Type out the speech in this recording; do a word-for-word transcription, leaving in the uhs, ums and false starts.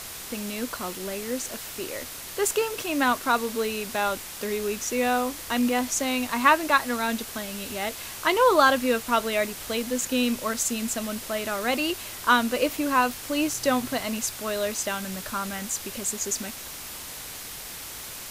something new called Layers of Fear. This game came out probably about three weeks ago, I'm guessing. I haven't gotten around to playing it yet. I know a lot of you have probably already played this game or seen someone play it already, um, but if you have, please don't put any spoilers down in the comments because this is my